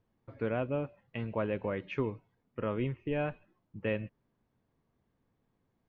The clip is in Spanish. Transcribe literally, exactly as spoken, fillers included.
Capturado en Gualeguaychú, provincia de Entre Ríos.